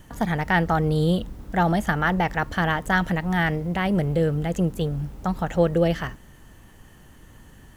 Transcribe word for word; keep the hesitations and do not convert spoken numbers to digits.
สถานการณ์ตอนนี้เราไม่สามารถแบกรับภาระจ้างพนักงานได้เหมือนเดิมได้จริงๆต้องขอโทษด้วยค่ะ